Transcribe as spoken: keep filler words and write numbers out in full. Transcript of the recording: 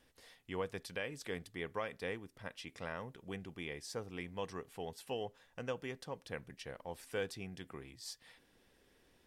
Your weather today is going to be a bright day with patchy cloud, wind will be a southerly moderate force four, and there'll be a top temperature of thirteen degrees.